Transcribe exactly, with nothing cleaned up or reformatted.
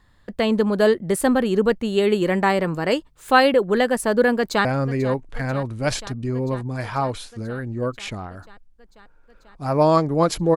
ஐந்து முதல் டிசம்பர் இருபத்தி ஏழு, இரண்டாயிரம் வரை ஃபைட் உலக சதுரங்க சாம்பியன்.